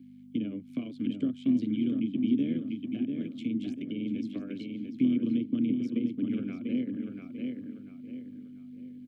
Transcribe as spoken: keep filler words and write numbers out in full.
you know, follow some instructions and you don't need to be there, need to be there, like changes the game as far as being able to make money in the space when you're not there.